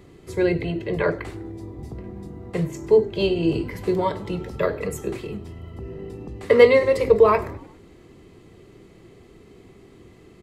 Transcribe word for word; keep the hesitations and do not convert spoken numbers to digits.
It's really deep and dark and spooky because we want deep, dark, and spooky. And then you're gonna take a black